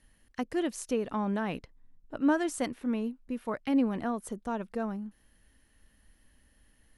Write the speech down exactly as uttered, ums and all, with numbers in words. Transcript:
I could have stayed all night, but Mother sent for me before anyone else had thought of going.